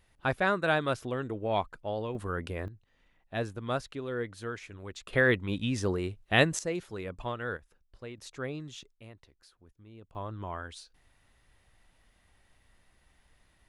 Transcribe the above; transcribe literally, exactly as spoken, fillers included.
I found that I must learn to walk all over again, as the muscular exertion which carried me easily and safely upon earth played strange antics with me upon Mars.